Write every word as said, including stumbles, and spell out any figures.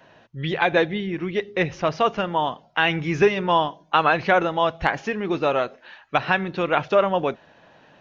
بی‌ادبی روی احساسات ما، انگیزه ما، عملکرد ما تأثیر میگذارد و همینطور رفتار ما با